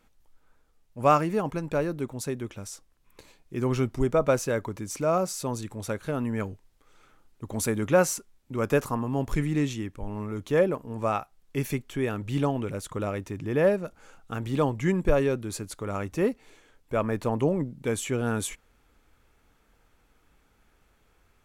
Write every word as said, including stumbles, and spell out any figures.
On va arriver en pleine période de conseil de classe. Et donc je ne pouvais pas passer à côté de cela sans y consacrer un numéro. Le conseil de classe doit être un moment privilégié pendant lequel on va effectuer un bilan de la scolarité de l'élève, un bilan d'une période de cette scolarité, permettant donc d'assurer un suivi.